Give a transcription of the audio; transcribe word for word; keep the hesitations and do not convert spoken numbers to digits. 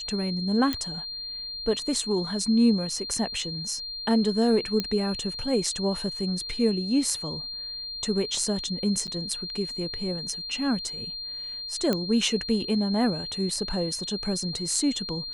terrain in the latter, but this rule has numerous exceptions, and though it would be out of place to offer things purely useful, to which certain incidents would give the appearance of charity, still we should be in an error to suppose that a present is suitable